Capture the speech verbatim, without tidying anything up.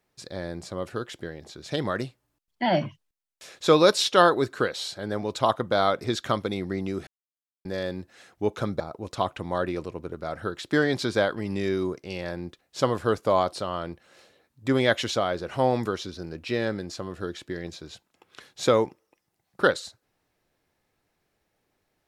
and some of her experiences. Hey, Marty. Hey. So let's start with Chris, and then we'll talk about his company, Renew. And then we'll come back. We'll talk to Marty a little bit about her experiences at Renew and some of her thoughts on doing exercise at home versus in the gym and some of her experiences. So, Chris.